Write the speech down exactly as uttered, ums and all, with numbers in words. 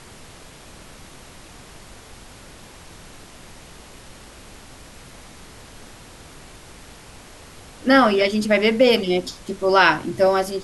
Não, e a gente vai beber, né? Tipo, lá. Então a gente